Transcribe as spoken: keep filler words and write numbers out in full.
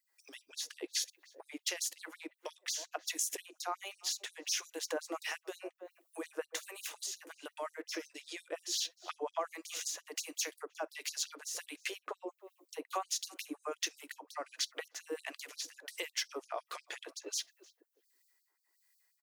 make mistakes. We test every box up to three times to ensure this does not happen. We have a twenty-four seven laboratory in the U S. Our R and D facility in Czech Republic has over thirty people. They constantly work to make our products better and give us that edge over our competitors.